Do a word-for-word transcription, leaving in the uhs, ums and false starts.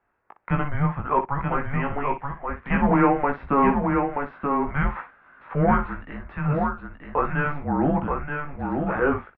Gonna move and uproot my family. Give away all my stuff. Give away all my stuff. Move forwards and into this unknown world. Unknown world. Have